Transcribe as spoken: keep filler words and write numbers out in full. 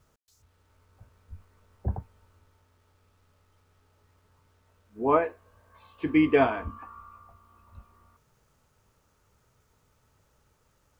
What's to be done?